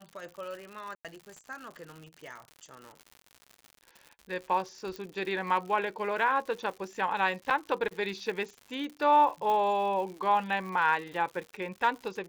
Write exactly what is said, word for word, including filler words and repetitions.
un po' i colori moda di quest'anno che non mi piacciono. Le posso suggerire, ma vuole colorato? Cioè possiamo... Allora, intanto preferisce vestito o gonna e maglia? Perché intanto se